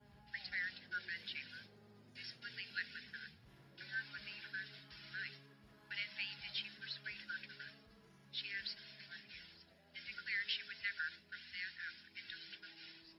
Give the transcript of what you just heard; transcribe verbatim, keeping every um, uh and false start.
Please wear to the bedchamber. This would leave with her. Nor would leave her right. But in vain did she persuade her to run. She absolutely refused, and declared she would never, from that hour, indulge with wolves.